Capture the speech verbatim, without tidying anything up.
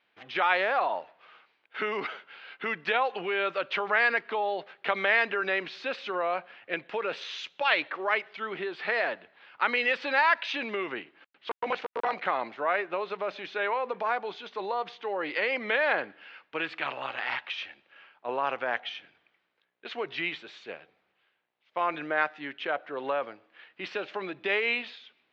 Jael, who, who dealt with a tyrannical commander named Sisera and put a spike right through his head. I mean, it's an action movie. So much for rom-coms, right? Those of us who say, well, the Bible's just a love story. Amen. But it's got a lot of action, a lot of action. This is what Jesus said. It's found in Matthew chapter eleven. He says, from the days